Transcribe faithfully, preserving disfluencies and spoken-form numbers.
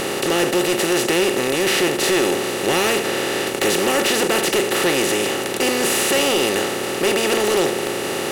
my bookie to this date, and you should too. Why? Because March is about to get crazy. Insane. Maybe even a little